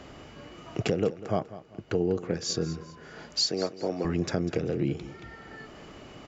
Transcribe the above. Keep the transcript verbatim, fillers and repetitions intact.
Gallop Park, Dover Crescent, Singapore Maritime Gallery.